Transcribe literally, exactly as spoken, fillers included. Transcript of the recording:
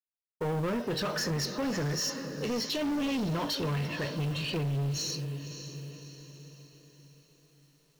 Although the toxin is poisonous, it is generally not life-threatening to humans.